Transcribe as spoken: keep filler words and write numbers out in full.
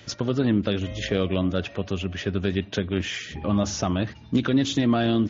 z powodzeniem także dzisiaj oglądać po to, żeby się dowiedzieć czegoś o nas samych. Niekoniecznie mając